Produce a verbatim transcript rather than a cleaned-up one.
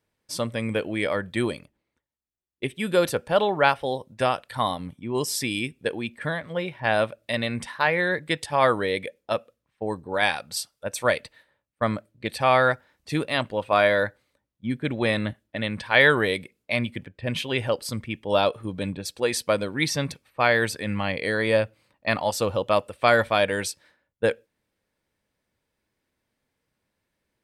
something that we are doing. If you go to pedal raffle dot com, you will see that we currently have an entire guitar rig up for grabs. That's right. From guitar to amplifier, you could win an entire rig, and you could potentially help some people out who've been displaced by the recent fires in my area, and also help out the firefighters that